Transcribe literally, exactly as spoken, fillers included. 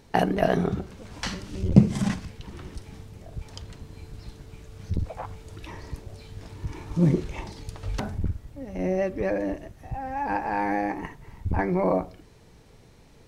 And uh, anh Hồ